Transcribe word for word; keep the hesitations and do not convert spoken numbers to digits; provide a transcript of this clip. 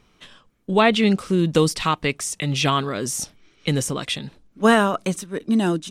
Why'd you include those topics and genres in the selection? Well, it's, you know,